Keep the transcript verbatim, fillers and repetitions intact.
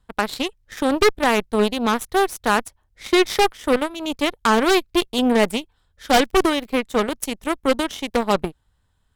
পাশাপাশি সন্দীপ রায়ের তৈরি মাস্টার্স টাচ শীর্ষক ষোলো মিনিটের আরও একটি ইংরাজি স্বল্প দৈর্ঘ্যের চলচ্চিত্র প্রদর্শিত হবে।